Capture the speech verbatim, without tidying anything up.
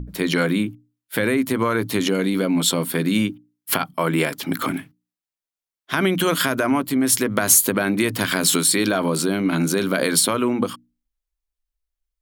تجاری، فریت بار تجاری و مسافری فعالیت میکنه. همینطور خدماتی مثل بسته‌بندی تخصصی لوازم منزل و ارسال اون به